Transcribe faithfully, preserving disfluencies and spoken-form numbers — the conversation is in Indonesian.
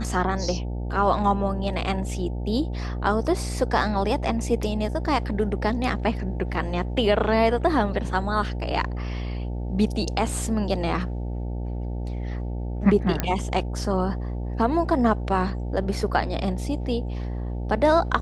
Penasaran deh. Kalau ngomongin N C T, aku tuh suka ngelihat N C T ini tuh kayak kedudukannya apa ya, kedudukannya tiernya itu tuh hampir sama lah kayak B T S mungkin ya. B T S, EXO. Kamu kenapa lebih sukanya N C T? Padahal